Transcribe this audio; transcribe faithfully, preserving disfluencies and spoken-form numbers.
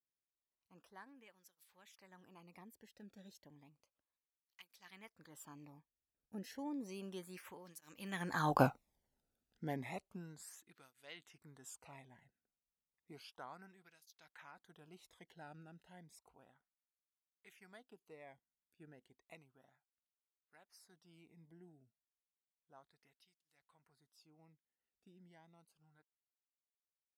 Ein Klang, der unsere Vorstellung in eine ganz bestimmte Richtung lenkt. Ein Klarinettenglissando. Und schon sehen wir sie vor unserem inneren Auge. Manhattans überwältigende Skyline. Wir staunen über das Staccato der Lichtreklamen am Times Square. If you make it there, you make it anywhere. Rhapsody in Blue lautet der Titel der Komposition, die im Jahr neunzehnhundert